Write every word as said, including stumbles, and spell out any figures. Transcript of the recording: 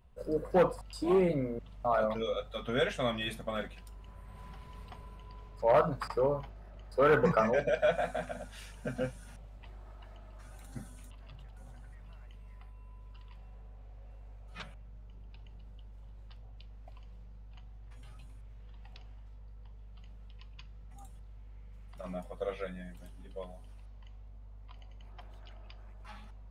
Уход в тень, не знаю. Ты, ты, ты уверен, что она мне есть на фонарике? Ладно, все. Сори, баканул. Там нахуй отражение ебало.